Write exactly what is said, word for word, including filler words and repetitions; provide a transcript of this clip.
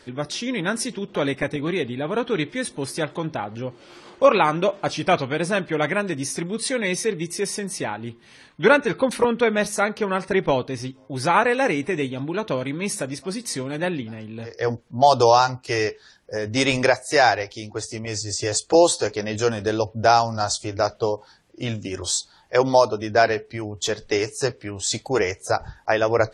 Il vaccino innanzitutto alle categorie di lavoratori più esposti al contagio. Orlando ha citato per esempio la grande distribuzione dei servizi essenziali. Durante il confronto è emersa anche un'altra ipotesi, usare la rete degli ambulatori messa a disposizione dall'I N A I L. È un modo anche eh, di ringraziare chi in questi mesi si è esposto e che nei giorni del lockdown ha sfidato il virus. È un modo di dare più certezze, più sicurezza ai lavoratori.